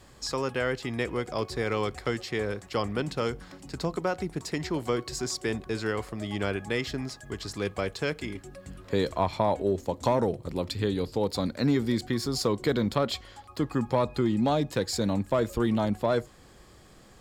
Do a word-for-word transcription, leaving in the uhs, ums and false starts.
Solidarity Network Aotearoa co-chair John Minto to talk about the potential vote to suspend Israel from the United Nations, which is led by Turkey. Hey, aha o whakaro. I'd love to hear your thoughts on any of these pieces, so get in touch. Tuku patu I mai, text in on five three nine five.